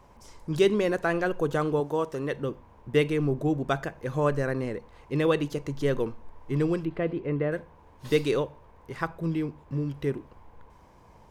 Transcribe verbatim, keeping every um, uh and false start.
Ngeen natal ngal ko janngo goto neɗɗo bege mo Goobou Baka e hooderanere ene waɗi cette jeegom ene wondi kadi e nder bege o e hakkunde mum teru